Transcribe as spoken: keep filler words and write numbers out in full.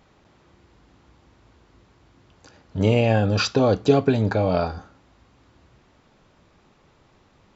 не ну что тепленького